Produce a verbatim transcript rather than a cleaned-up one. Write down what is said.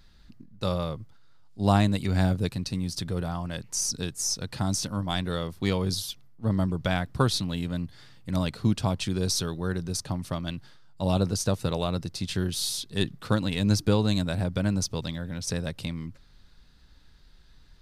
the line that you have that continues to go down. It's it's a constant reminder of, we always remember back personally, even, you know, like, who taught you this, or where did this come from? And a lot of the stuff that a lot of the teachers it, currently in this building and that have been in this building are going to say that came